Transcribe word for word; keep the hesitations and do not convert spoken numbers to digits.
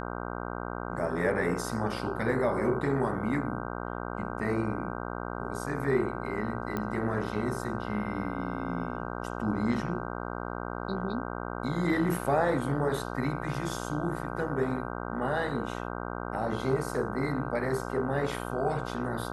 Galera aí se machuca legal. Eu tenho um amigo que tem, você vê, ele, ele tem uma agência de, de turismo Uhum. e ele faz umas trips de surf também, mas a agência dele parece que é mais forte nas